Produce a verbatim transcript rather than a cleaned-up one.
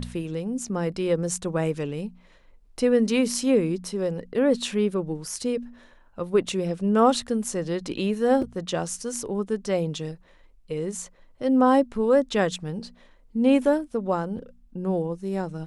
feelings, my dear Mister Waverley, to induce you to an irretrievable step of which you have not considered either the justice or the danger, is, in my poor judgment, neither the one nor the other.